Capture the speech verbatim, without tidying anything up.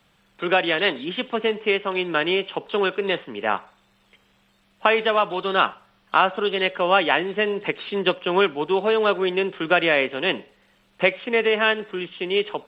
불가리아는 이십 퍼센트의 성인만이 접종을 끝냈습니다. 화이자와 모더나, 아스트라제네카와 얀센 백신 접종을 모두 허용하고 있는 불가리아에서는 백신에 대한 불신이 접